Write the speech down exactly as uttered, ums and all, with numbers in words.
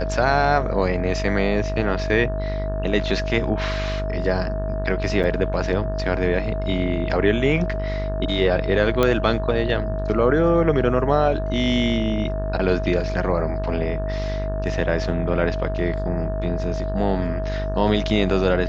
WhatsApp o en S M S, no sé. El hecho es que, uff, ella creo que se iba a ir de paseo, se iba a ir de viaje y abrió el link y a- era algo del banco de ella. Tú lo abrió, lo miró normal y a los días le robaron, ponle, ¿qué será eso en dólares? ¿Para qué? Como piensas así como, mm, como mil quinientos dólares.